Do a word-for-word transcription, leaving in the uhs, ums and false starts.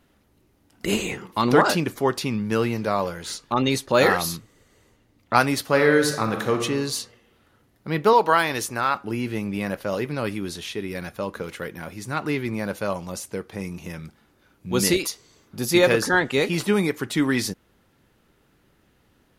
Damn. On thirteen what? to fourteen million dollars on these players. Um, on these players, on the coaches. I mean, Bill O'Brien is not leaving the N F L, even though he was a shitty N F L coach right now. He's not leaving the N F L unless they're paying him. Was mint. he? Does he have a current gig? He's doing it for two reasons.